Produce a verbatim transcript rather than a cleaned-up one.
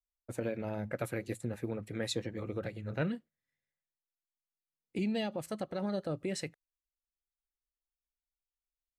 κατάφερε να, κατάφερε και αυτοί να φύγουν από τη μέση όσο πιο γρήγορα γίνονταν. Είναι από αυτά τα πράγματα τα οποία σε